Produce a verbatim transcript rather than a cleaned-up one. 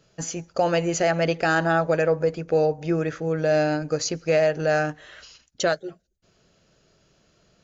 sitcom sai americana, quelle robe tipo Beautiful, eh, Gossip Girl, cioè tu-